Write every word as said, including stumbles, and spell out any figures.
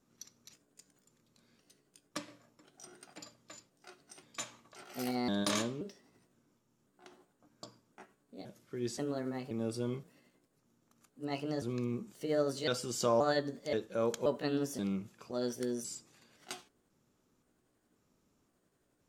And yeah, pretty similar mechanism. The mechanism feels just as solid. It, it opens and closes.